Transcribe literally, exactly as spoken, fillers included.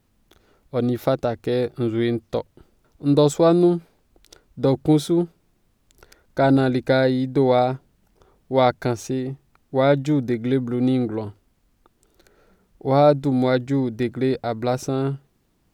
Onifatake nzuinto ndoswanu dokusu kanalika idoa wakase waju degle bloninglo wahadum waju degle ablasan